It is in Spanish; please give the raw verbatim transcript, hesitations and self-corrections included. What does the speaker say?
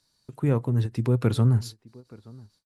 Cuidado con ese tipo de personas.